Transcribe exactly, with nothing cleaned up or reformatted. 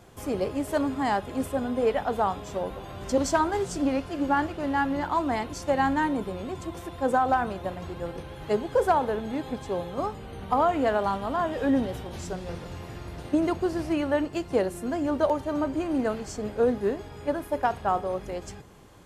İnsanın hayatı, insanın değeri azalmış oldu. Çalışanlar için gerekli güvenlik önlemlerini almayan işverenler nedeniyle çok sık kazalar meydana geliyordu. Ve bu kazaların büyük bir çoğunluğu ağır yaralanmalar ve ölümle sonuçlanıyordu. bin dokuz yüzlü yılların ilk yarısında yılda ortalama bir milyon işçinin öldüğü ya da sakat kaldığı ortaya çıktı.